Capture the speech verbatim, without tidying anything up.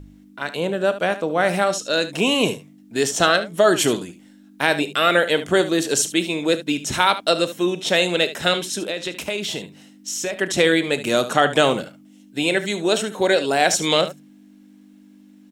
I ended up at the White House again, this time virtually. I had the honor and privilege of speaking with the top of the food chain when it comes to education, Secretary Miguel Cardona. The interview was recorded last month